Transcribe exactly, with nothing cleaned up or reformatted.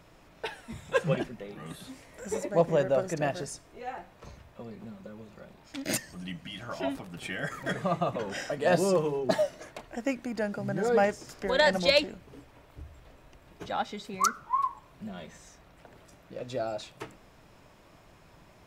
twenty for days. Well played, though. Good matches. Yeah. Oh, wait, no, that was right. Well, did he beat her off of the chair? Whoa, I guess. Whoa. I think B. Dunkelman nice. is my spirit what up, animal, Jake? too. Josh is here. Nice. Yeah, Josh.